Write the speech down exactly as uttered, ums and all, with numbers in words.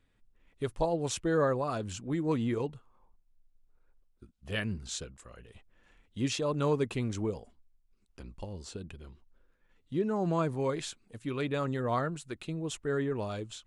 If Paul will spare our lives, we will yield." "Then," said Friday, "you shall know the king's will." Then Paul said to them, "You know my voice. If you lay down your arms, the king will spare your lives.